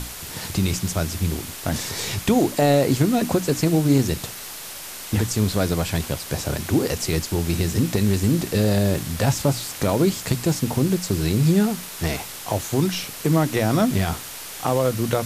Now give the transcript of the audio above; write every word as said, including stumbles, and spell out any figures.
Die nächsten zwanzig Minuten. Danke. Du, äh, ich will mal kurz erzählen, wo wir hier sind. Ja. Beziehungsweise wahrscheinlich wäre es besser, wenn du erzählst, wo wir hier sind, denn wir sind äh, das, was, glaube ich, kriegt das ein Kunde zu sehen hier? Nee. Auf Wunsch immer gerne. Ja. Aber du darfst